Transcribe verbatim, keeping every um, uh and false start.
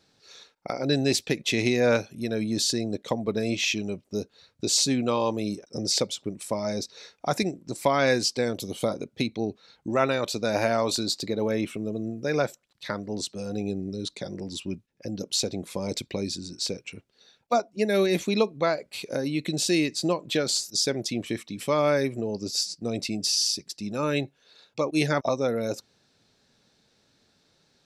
And in this picture here, you know, you're seeing the combination of the, the tsunami and the subsequent fires. I think the fires down to the fact that people ran out of their houses to get away from them, and they left candles burning, and those candles would end up setting fire to places, et cetera. But, you know, if we look back, uh, you can see it's not just the seventeen fifty-five nor the nineteen sixty-nine, but we have other earthquakes.